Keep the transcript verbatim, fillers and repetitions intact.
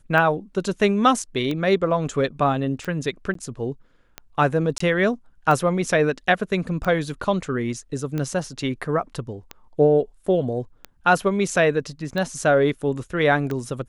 Now, that a thing must be may belong to it by an intrinsic principle, either material, as when we say that everything composed of contraries is of necessity corruptible, or formal, as when we say that it is necessary for the three angles of a